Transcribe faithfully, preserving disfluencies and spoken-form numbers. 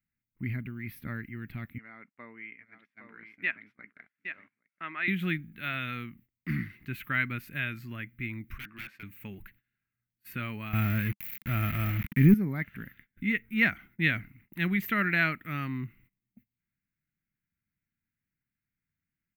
we had to restart. You were talking about Bowie and the Decemberists and yeah. things like that. Yeah. So. Um, I usually uh, describe us as like being progressive folk. So uh, it's, uh, uh, it is electric. Yeah, yeah, yeah. And we started out. Um,